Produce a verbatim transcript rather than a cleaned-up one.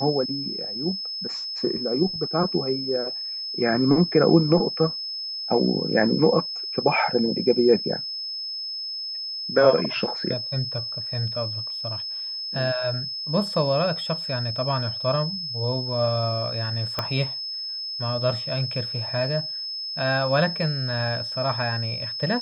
هو ليه عيوب، بس العيوب بتاعته هي يعني ممكن اقول نقطة او يعني نقط في بحر من الايجابيات يعني. ده اه رأيي الشخصي يعني. فهمتك فهمت قصدك الصراحة. مم. آم، بص، هو رأيك الشخصي يعني طبعا يحترم، وهو يعني صحيح، ما اقدرش انكر فيه حاجة. آه ولكن آه الصراحة يعني اختلاف